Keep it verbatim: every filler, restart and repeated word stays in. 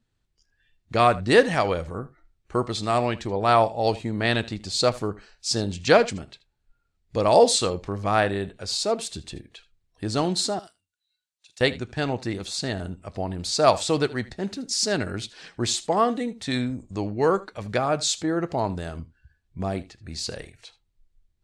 God did, however, purpose not only to allow all humanity to suffer sin's judgment, but also provided a substitute, his own Son, to take the penalty of sin upon himself, so that repentant sinners, responding to the work of God's Spirit upon them, might be saved.